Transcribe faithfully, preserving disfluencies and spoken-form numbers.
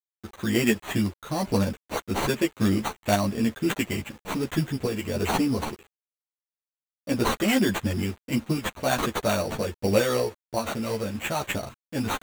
created to complement specific grooves found in acoustic agents, so the two can play together seamlessly. And the standards menu includes classic styles like bolero, bossa nova, and cha-cha, and the